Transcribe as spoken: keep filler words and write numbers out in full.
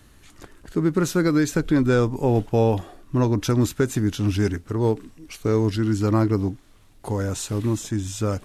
Htio bih pre svega da istaknem da je ovo po mnogo čemu specifičan žiri. Prvo, što je ovo žiri za nagradu koja se odnosi za